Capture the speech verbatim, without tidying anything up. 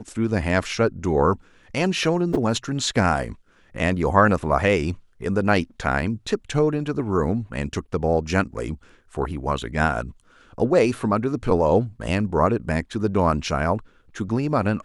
through the half-shut door and shone in the western sky, and Yoharneth Lahai, in the night time, tiptoed into the room and took the ball gently, for he was a god, away from under the pillow, and brought it back to the dawn child to gleam on an